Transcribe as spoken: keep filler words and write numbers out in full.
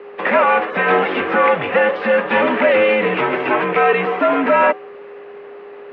Cocktail, you told me that you've been waiting for somebody, somebody.